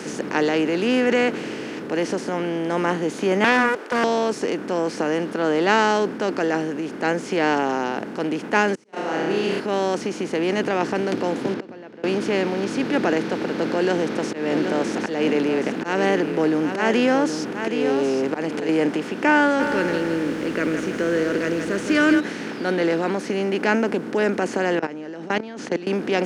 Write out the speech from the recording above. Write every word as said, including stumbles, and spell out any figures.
al aire libre, por eso son no más de cien autos, eh, todos adentro del auto, con la distancia, con distancia, barbijo. Sí, sí, se viene trabajando en conjunto con la provincia y el municipio para estos protocolos de estos eventos al aire libre. Va a haber voluntarios que van a estar identificados con el, el carnecito de organización, donde les vamos a ir indicando que pueden pasar al baño. Los baños se limpian